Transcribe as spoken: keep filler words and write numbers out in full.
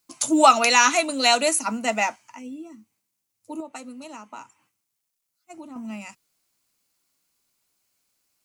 ถ่วงเวลาให้มึงแล้วด้วยซ้ำแต่แบบไอ้เหี้ยกูโทรไปมึงไม่รับอ่ะให้กูทำไงอ่ะ